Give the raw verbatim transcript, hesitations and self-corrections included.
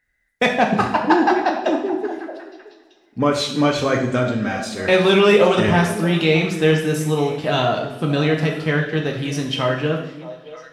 Much, much like the Dungeon Master. And literally over the past three games, there's this little uh, familiar type character that he's in charge of.